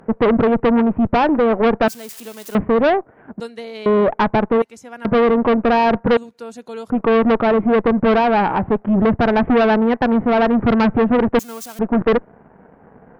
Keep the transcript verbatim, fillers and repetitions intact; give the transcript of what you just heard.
este, un proyecto municipal de Huertas Life Kilómetro Cero, donde eh, aparte de que se van a poder encontrar productos ecológicos locales y de temporada asequibles para la ciudadanía, también se va a dar información sobre estos nuevos agricultores